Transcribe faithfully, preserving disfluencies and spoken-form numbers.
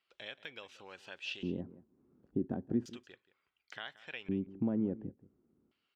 Это голосовое сообщение. Итак, приступим. Как хранить монеты?